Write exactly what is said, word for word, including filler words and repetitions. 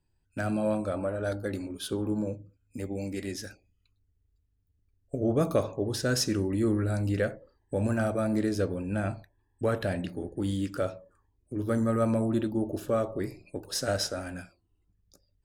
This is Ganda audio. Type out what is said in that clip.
n'amawanga amalala agali mu luso olumu ne Bungereza. Obubaka obusaasira oli olulangira wamu n'Abangereza bonna bwatandika okuyiika oluvannyuma lw'amawulire g'okufa kwe okusaasaana.